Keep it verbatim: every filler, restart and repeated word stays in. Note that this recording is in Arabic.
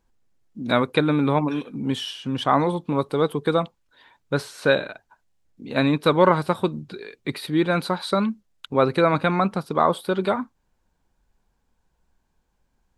يعني بتكلم اللي هو من- مش مش عن نقطة مرتبات وكده بس. يعني انت بره هتاخد experience احسن، وبعد كده مكان ما انت هتبقى عاوز ترجع.